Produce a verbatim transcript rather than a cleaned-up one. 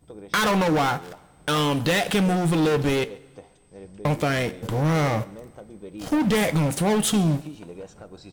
I don't know why. Um, Dak can move a little bit. I don't think, bruh. Who Dak gonna throw to?